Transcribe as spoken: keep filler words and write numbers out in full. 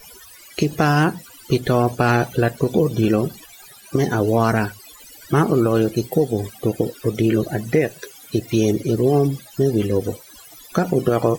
Kipar pi to pa latuk odilo me awora ma oloyo kikopo tuko odilo adek i piem i Rom me wi lobo ka odoko